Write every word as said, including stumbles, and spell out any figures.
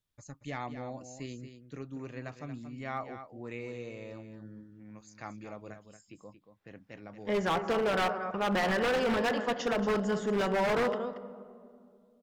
sappiamo se introdurre la famiglia oppure un- uno scambio lavoratistico per, per lavoro. Esatto, allora va bene, allora io magari faccio la bozza sul lavoro